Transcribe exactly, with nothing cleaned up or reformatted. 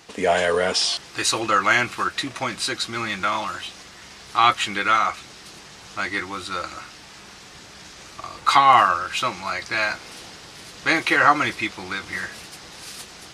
The I R S. They sold our land for two point six million dollars. Auctioned it off like it was a, a car or something like that. They don't care how many people live here.